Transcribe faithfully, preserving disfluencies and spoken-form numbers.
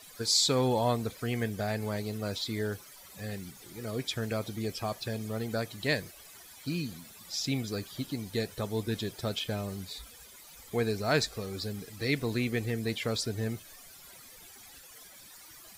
was so on the Freeman bandwagon last year, and you know, he turned out to be a top ten running back again. He seems like he can get double-digit touchdowns with his eyes closed, and they believe in him, they trust in him.